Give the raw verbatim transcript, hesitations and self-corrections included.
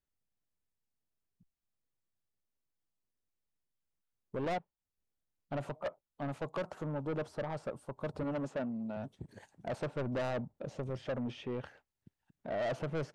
والله انا فكر انا فكرت في الموضوع ده بصراحه. س- فكرت ان انا مثلا اسافر دهب، اسافر شرم الشيخ، اسافر